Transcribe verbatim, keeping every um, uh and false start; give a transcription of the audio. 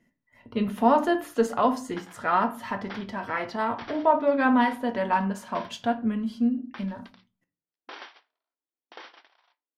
Den Vorsitz des Aufsichtsrats hatte Dieter Reiter, Oberbürgermeister der Landeshauptstadt München, inne.